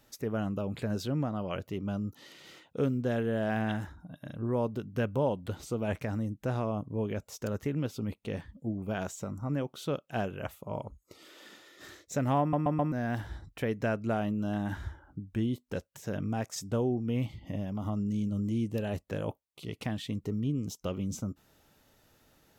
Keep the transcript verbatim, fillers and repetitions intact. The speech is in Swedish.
i varenda omklädningsrum han har varit i, men under eh, Rod the Bod så verkar han inte ha vågat ställa till med så mycket oväsen. Han är också R F A. Sen har man eh, trade deadline eh, bytet eh, Max Domi, eh, man har Nino Niederreiter och eh, kanske inte minst av Vincent